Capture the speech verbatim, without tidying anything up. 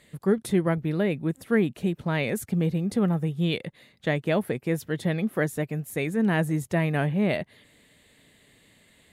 Group two Rugby League with three key players committing to another year. Jake Elphick is returning for a second season, as is Dane O'Hare.